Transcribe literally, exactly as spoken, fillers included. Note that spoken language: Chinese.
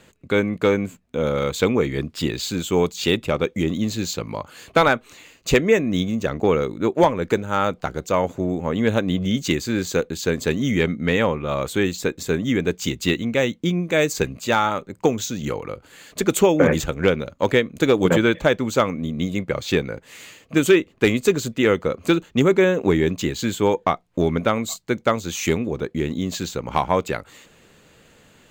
跟跟呃审委员解释说协调的原因是什么。当然前面你已经讲过了，忘了跟他打个招呼，因为他你理解是审审审议员没有了，所以审审议员的姐姐应该应该沈家共识有了，这个错误你承认了 ，OK， 这个我觉得态度上你你已经表现了，所以等于这个是第二个，就是你会跟委员解释说啊，我们当时当时选我的原因是什么，好好讲。